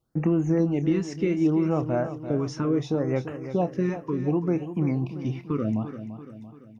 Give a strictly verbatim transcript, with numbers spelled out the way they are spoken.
Meduzy niebieskie i różowe kołysały się jak kwiaty o grubych i miękkich koronach.